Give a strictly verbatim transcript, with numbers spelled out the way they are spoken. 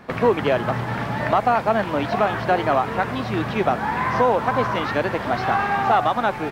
競技であります。また画面の一番左側ひゃくにじゅうきゅうばん宋武選手が出てきました。さあ間もなく